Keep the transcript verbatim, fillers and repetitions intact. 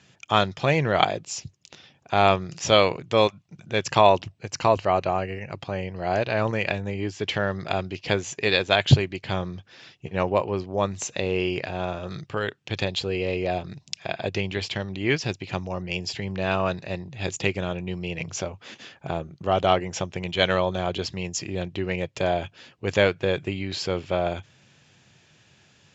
on plane rides. Um, so they'll, it's called it's called raw dogging a plane ride. I only I only use the term um, because it has actually become, you know, what was once a um, per, potentially a um, a dangerous term to use has become more mainstream now and, and has taken on a new meaning. So um, raw dogging something in general now just means, you know, doing it uh, without the the use of uh,